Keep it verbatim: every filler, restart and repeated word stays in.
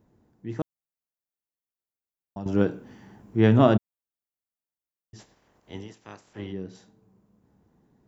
because moderate, we have not in these past three years.